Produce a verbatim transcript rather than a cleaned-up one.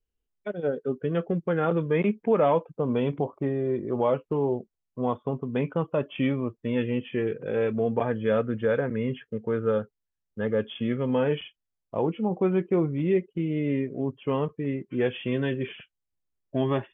Cara, eu tenho acompanhado bem por alto também, porque eu acho um assunto bem cansativo, assim, a gente é bombardeado diariamente com coisa negativa, mas a última coisa que eu vi é que o Trump e a China, eles conversaram